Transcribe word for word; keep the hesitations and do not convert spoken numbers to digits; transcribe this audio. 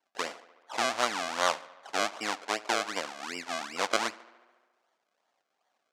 その犯人は、高知の高校時代の友人、村上。